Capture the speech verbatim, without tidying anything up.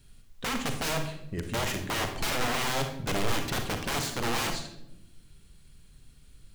Don't you think if you should go part of the way that it might take your place for the rest?